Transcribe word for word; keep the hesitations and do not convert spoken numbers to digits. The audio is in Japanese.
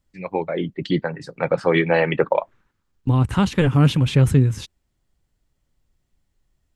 の方がいいって聞いたんですよ。なんかそういう悩みとかは。まあ確かに話もしやすいですし。